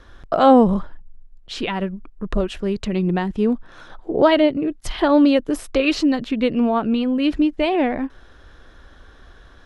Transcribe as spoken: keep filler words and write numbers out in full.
Oh, she added reproachfully, turning to Matthew. Why didn't you tell me at the station that you didn't want me and leave me there?